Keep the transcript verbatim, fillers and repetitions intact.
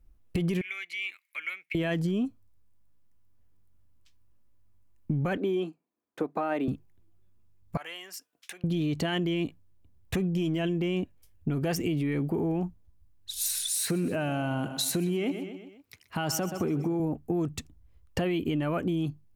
Pijirlooji Olimpiyaaji baɗi to Paris. France tuggi hitaande tuggi nyalnde nogas e joweego'o Sulye haa sappo e go'o Août tawi ina waɗi